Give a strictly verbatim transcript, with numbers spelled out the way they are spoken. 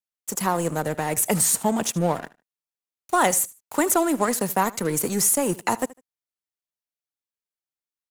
Italian leather bags, and so much more. Plus, Quince only works with factories that use safe, ethical